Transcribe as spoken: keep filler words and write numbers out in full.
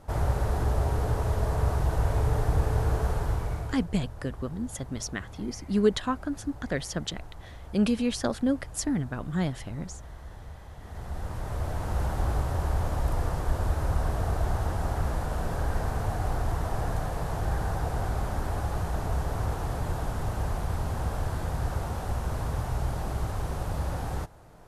"I beg, good woman," said Miss Matthews, "you would talk on some other subject, and give yourself no concern about my affairs."